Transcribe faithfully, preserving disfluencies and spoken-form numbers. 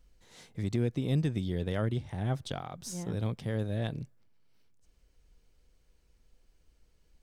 If you do it at the end of the year, they already have jobs, yeah. so they don't care then.